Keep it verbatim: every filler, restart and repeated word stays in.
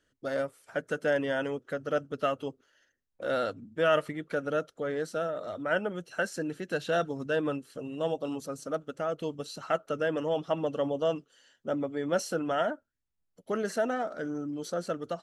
بقى في حتة تاني يعني، والكادرات بتاعته آه، بيعرف يجيب كادرات كويسة. مع انه بتحس ان في تشابه دايما في نمط المسلسلات بتاعته، بس حتى دايما هو محمد رمضان لما بيمثل معاه كل سنة المسلسل بتاعه